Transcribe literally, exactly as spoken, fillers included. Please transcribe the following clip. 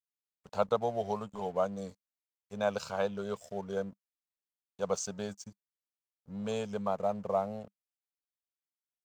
Bothata bo boholo ke hobane ena le kgaello e kgolo ya basebetsi, mme le marangrang